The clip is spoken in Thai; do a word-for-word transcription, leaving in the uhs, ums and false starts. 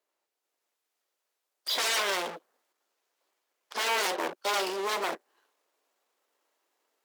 ใช่ ใช่ค่ะ ก็เลยคิดว่าแบบ